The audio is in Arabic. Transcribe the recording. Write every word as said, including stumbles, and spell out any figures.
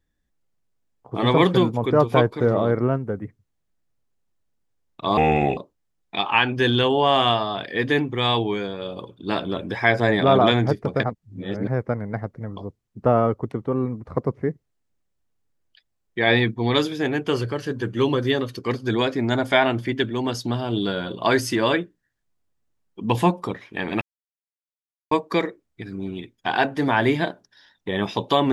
انا خصوصا في برضو المنطقة كنت بتاعت بفكر. ايرلندا دي. اه عند اللي هو ادنبرا و... لا لا دي حاجة تانية، لا لا، في ايرلاند دي في حتة مكان تانية، تاني. ناحية تانية، الناحية التانية بالظبط. انت كنت بتقول بتخطط فيه؟ يعني بمناسبة ان انت ذكرت الدبلومة دي، انا افتكرت دلوقتي ان انا فعلا في دبلومة اسمها الاي سي اي. بفكر يعني انا بفكر يعني اقدم عليها، يعني احطها